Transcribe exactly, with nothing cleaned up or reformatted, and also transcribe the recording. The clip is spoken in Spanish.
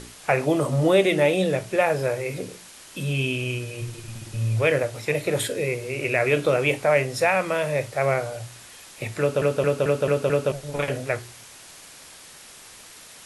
algunos mueren ahí en la playa. eh, y, y bueno, la cuestión es que los, eh, el avión todavía estaba en llamas, estaba explota, explota, explota, explota, explota, explota. Bueno, la